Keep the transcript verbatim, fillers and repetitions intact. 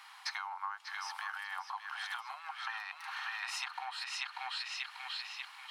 Parce qu'on aurait pu espérer encore plus de monde, mais les circonstances, les circonstances, les circonstances,